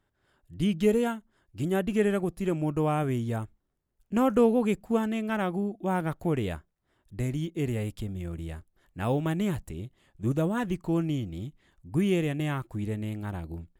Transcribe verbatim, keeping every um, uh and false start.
Ndingĩrĩa nginya ndigĩrĩre gũtirĩ mũndũ wa wĩya. No ndũgũgĩkua nĩ ng'aragu waga kũrĩa? Nderi ĩrĩa ĩkĩmĩũria. Na ũma nĩ atĩ thutha wa thikũ nini ngui ĩrĩa nĩ yakuire nĩ ng'aragu.